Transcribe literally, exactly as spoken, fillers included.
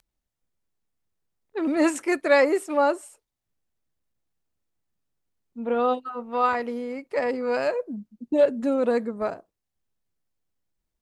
مسكت رئيس مصر. برافو عليك، أيوه. د دورك بقى.